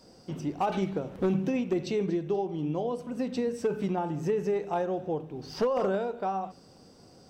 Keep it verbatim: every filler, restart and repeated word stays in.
Adică întâi decembrie două mii nouăsprezece să finalizeze aeroportul, fără ca